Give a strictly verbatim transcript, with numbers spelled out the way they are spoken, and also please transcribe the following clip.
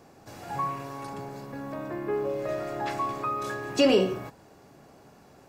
经理，